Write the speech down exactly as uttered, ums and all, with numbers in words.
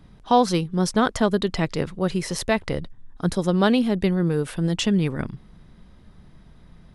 Halsey must not tell the detective what he suspected until the money had been removed from the chimney room.